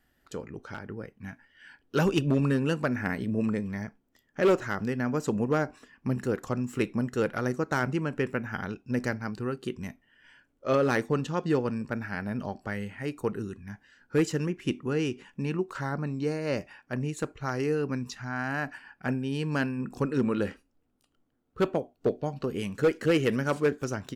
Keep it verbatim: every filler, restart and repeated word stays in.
โจทย์ลูกค้าด้วยนะแล้วอีกมุมนึงเรื่องปัญหาอีกมุมนึงนะให้เราถามด้วยนะว่าสมมุติว่ามันเกิดคอนฟลิกต์มันเกิดอะไรก็ตามที่มันเป็นปัญหาในการทำธุรกิจเนี่ยเออหลายคนชอบโยนปัญหานั้นออกไปให้คนอื่นนะเฮ้ยฉันไม่ผิดเว้ยนี่ลูกค้ามันแย่อันนี้ซัพพลายเออร์มันช้าอันนี้มันคนอื่นหมดเลยเพื่อปกปกป้องตัวเองเคยเคยเห็นไหมครับภาษาอังกฤษ